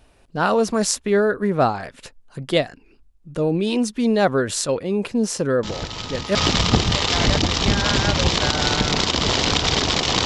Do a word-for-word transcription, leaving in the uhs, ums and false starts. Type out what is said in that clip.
Now is my spirit revived, again, though means be never so inconsiderable, yet if